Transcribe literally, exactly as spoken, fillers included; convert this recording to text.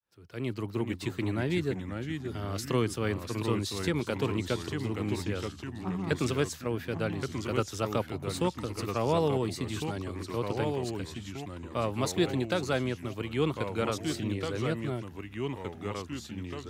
Они друг друга они тихо друг ненавидят, тихо ненавидят а, строят свои информационные строят системы, которые никак друг с другом не связаны. Ага. Это называется цифровой феодализм. Это когда ты закапал кусок, оцифровал его и сидишь на нем, кого-то там пускаешь. А в Москве это не так заметно, в регионах это гораздо сильнее заметно.